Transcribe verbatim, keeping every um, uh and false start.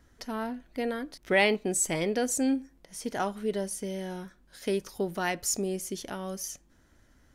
Tal genannt. Brandon Sanderson, das sieht auch wieder sehr Retro-Vibes-mäßig aus.